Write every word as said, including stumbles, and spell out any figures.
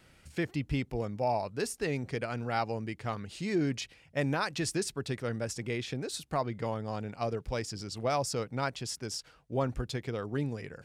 fifty people involved. This thing could unravel and become huge, and not just this particular investigation. This was probably going on in other places as well, so not just this one particular ringleader.